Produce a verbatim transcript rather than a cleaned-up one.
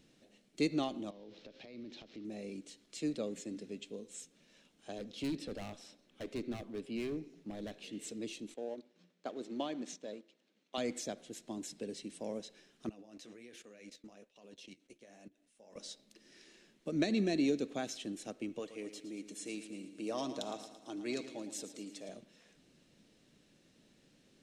did not know that payments had been made to those individuals. Uh, due to that, I did not review my election submission form. That was my mistake. I accept responsibility for it, and I want to reiterate my apology again for it. But many, many other questions have been put here to me this evening, beyond that, on real points of detail.